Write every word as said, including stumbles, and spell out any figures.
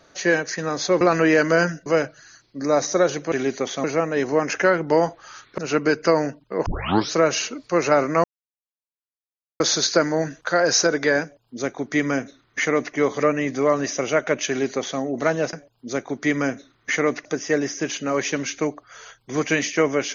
finansowo planujemy dla Straży Pożarnej, to są pożarnej w Łączkach, bo żeby tą straż pożarną do systemu K S R G zakupimy środki ochrony indywidualnej strażaka, czyli to są ubrania, zakupimy środki specjalistyczne osiem sztuk, dwuczęściowe,